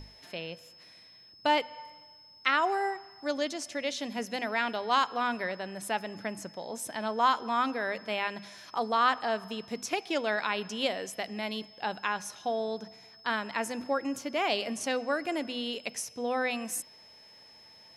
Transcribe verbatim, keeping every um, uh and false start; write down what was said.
faith. But our religious tradition has been around a lot longer than the seven principles, and a lot longer than a lot of the particular ideas that many of us hold um, as important today. And so we're going to be exploring